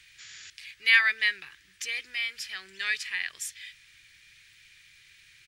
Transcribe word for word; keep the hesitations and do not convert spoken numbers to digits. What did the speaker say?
Now remember, dead men tell no tales.